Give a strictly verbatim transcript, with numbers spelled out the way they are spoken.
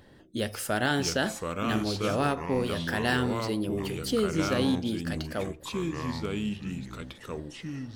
ya Kifaransa, ya Kifaransa na mojawapo ya kalamu zenye uchochezi zaidi katika ukoo.